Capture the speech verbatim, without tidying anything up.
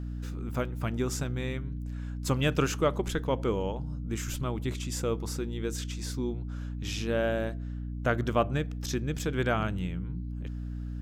fandil jsem jim. Co mě trošku jako překvapilo, když už jsme u těch čísel, poslední věc k číslům, že tak dva dny, tři dny před vydáním